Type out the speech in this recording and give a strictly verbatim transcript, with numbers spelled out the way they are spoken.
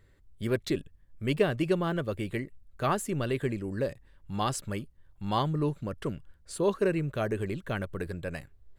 இவற்றில் மிக அதிகமான வகைகள் காசி மலைகளில் உள்ள மாஸ்மை, மாம்லூஹ் மற்றும் சோஹ்ரரிம் காடுகளில் காணப்படுகின்றன.